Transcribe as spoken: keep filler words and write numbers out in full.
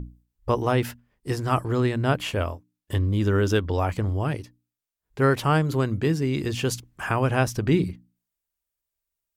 But life is not really a nutshell, and neither is it black and white. There are times when busy is just how it has to be.